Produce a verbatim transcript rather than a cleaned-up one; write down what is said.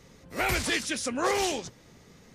I'm gonna teach you some rules!